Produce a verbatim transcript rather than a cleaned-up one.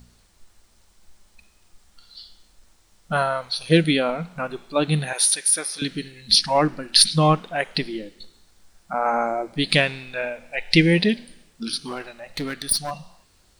Um, so here we are. Now the plugin has successfully been installed, but it's not active yet. Uh, we can uh, activate it. Let's go ahead and activate this one.